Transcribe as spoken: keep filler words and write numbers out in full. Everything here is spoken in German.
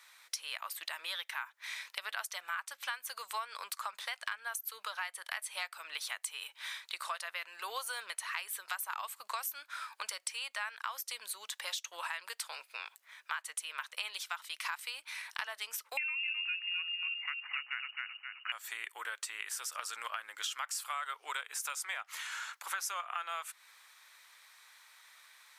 Tee aus Südamerika. Der wird aus der Mate-Pflanze gewonnen und komplett anders zubereitet als herkömmlicher Tee. Die Kräuter werden lose mit heißem Wasser aufgegossen und der Tee dann aus dem Sud per Strohhalm getrunken. Mate-Tee macht ähnlich wach wie Kaffee, allerdings ohne Kaffee oder Tee. Ist das also nur eine Geschmacksfrage oder ist das mehr? Professor Anna